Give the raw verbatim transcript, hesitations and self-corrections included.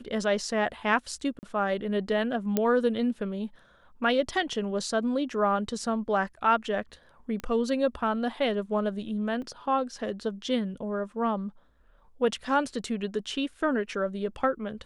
as I sat half stupefied in a den of more than infamy, my attention was suddenly drawn to some black object, reposing upon the head of one of the immense hogsheads of gin or of rum, which constituted the chief furniture of the apartment.